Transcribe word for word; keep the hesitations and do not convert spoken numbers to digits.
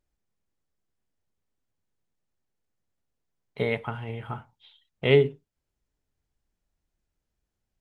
Epa, epa. Ey,